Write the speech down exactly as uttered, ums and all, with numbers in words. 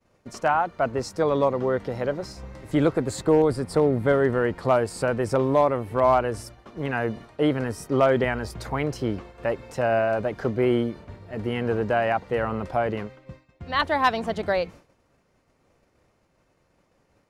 Start, but there's still a lot of work ahead of us. If you look at the scores, it's all very, very close. So there's a lot of riders, you know, even as low down as twenty, that, uh, that could be, at the end of the day, up there on the podium. After having such a great